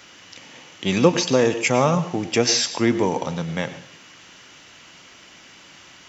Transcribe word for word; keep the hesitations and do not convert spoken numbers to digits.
It looks like a child who just scribbled on a map.